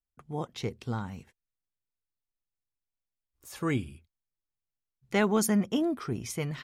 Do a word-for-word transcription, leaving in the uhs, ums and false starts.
watch it live. three. There was an increase in